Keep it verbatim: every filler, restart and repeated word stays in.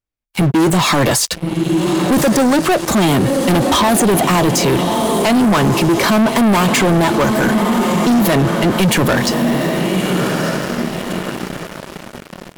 can be the hardest. With a deliberate plan and a positive attitude, anyone can become a natural networker, even an introvert.